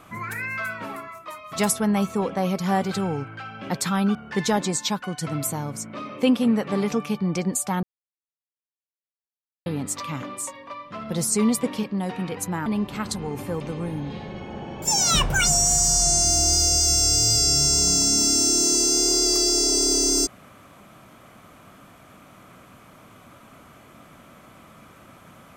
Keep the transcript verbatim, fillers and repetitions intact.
Just when they thought they had heard it all, a tiny... The judges chuckled to themselves, thinking that the little kitten didn't stand experienced cats. But as soon as the kitten opened its mouth, a caterwaul filled the room.